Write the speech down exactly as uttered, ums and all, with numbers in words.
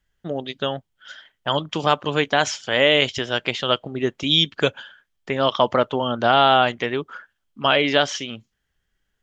mundo. Então, é onde tu vai aproveitar as festas, a questão da comida típica, tem local pra tu andar, entendeu? Mas assim,